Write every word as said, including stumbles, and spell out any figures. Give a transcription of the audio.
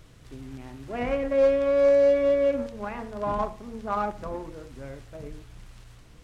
Singing and wailing when the blossoms are told of their fate.